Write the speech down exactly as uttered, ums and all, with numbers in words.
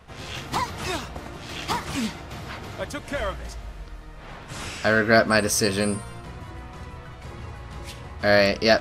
I took care of it. I regret my decision. Alright, yep.